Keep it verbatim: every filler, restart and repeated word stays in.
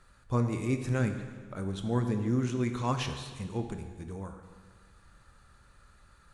Upon the eighth night, I was more than usually cautious in opening the door.